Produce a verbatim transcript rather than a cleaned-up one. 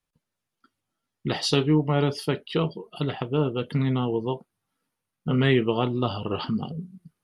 Leḥsab-iw mi ara t-fakkeɣ, a leḥbab akken i n-awḍeɣ, ma yebɣa llah ṛṛeḥma.